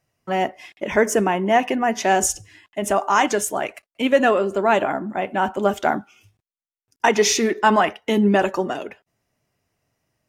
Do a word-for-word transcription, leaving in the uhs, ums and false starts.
it. It hurts in my neck and my chest. And so I just like, even though it was the right arm, right, not the left arm, I just shoot. I'm like in medical mode.